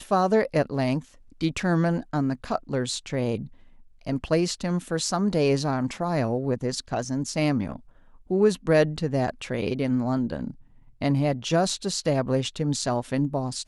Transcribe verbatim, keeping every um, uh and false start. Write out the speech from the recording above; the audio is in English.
father at length determined on the cutler's trade, and placed him for some days on trial with his cousin Samuel, who was bred to that trade in London, and had just established himself in Boston.